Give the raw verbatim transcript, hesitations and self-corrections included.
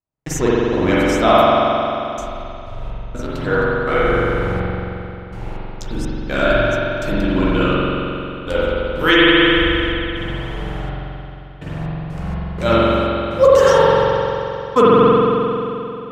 Like, we have to stop. That's a terrible. This uh, tinted window. The great. Uh, what the hell?